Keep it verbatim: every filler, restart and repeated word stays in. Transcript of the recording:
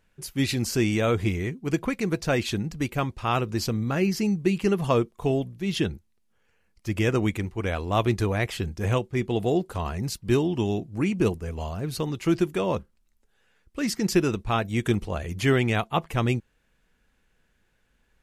It's Vision C E O here with a quick invitation to become part of this amazing beacon of hope called Vision. Together we can put our love into action to help people of all kinds build or rebuild their lives on the truth of God. Please consider the part you can play during our upcoming